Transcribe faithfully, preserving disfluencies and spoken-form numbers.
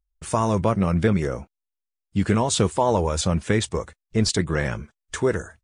follow button on Vimeo. You can also follow us on Facebook, Instagram, Twitter,